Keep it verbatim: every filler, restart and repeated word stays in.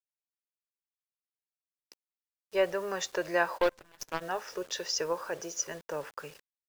Я думаю, что для охоты на слонов лучше всего ходить с винтовкой.